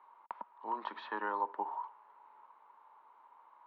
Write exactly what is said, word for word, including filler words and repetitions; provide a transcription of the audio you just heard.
лунтик серия лопух.